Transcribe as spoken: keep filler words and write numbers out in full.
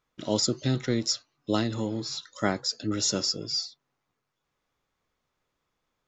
It also penetrates blind holes, cracks, and recesses.